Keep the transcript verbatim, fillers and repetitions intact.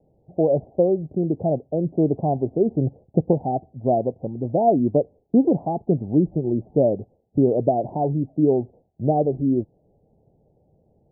for a third team to kind of enter the conversation to perhaps drive up some of the value. But here's what Hopkins recently said here about how he feels now that he is